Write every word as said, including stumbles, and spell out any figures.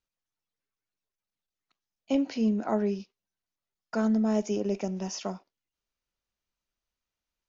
Iompraím oraibh gan na maidí a ligean leis rath.